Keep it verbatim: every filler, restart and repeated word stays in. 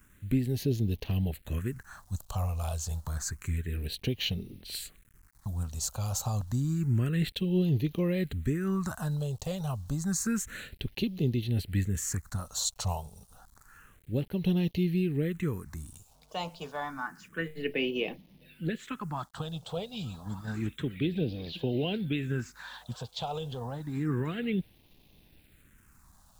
businesses in the time of COVID with paralyzing biosecurity restrictions. We'll discuss how Dee managed to invigorate, build and maintain her businesses to keep the indigenous business sector strong. Welcome to N I T V Radio, Dee. Thank you very much. Pleasure to be here. Let's talk about twenty twenty with uh, your two businesses. For one business, it's a challenge already running